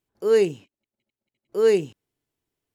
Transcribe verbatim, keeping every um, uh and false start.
의, 의.